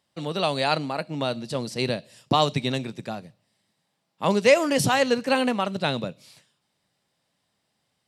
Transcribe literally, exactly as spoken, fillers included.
முதல்ல அவங்க யாருன்னு மறக்கணுமா இருந்துச்சு, அவங்க செய்கிற பாவத்துக்கு இணங்கிறதுக்காக. அவங்க தேவனுடைய சாயலில் இருக்கிறாங்கன்னே மறந்துட்டாங்க பாரு.